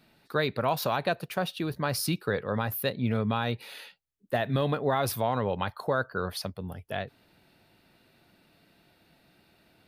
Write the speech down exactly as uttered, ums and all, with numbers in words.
great. But also I got to trust you with my secret or my thing, you know, my, that moment where I was vulnerable, my quirk or something like that.